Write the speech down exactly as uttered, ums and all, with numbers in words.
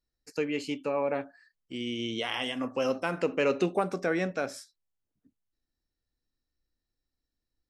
estoy viejito ahora y ya, ya no puedo tanto, pero ¿tú cuánto te avientas?